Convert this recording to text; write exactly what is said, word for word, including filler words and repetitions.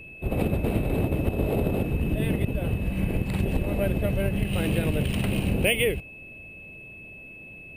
And get done. By the company, fine gentlemen. Thank you.